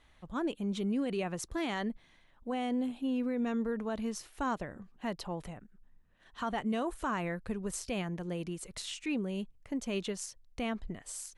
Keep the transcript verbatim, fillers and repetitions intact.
upon the ingenuity of his plan when he remembered what his father had told him, how that no fire could withstand the lady's extremely contagious dampness,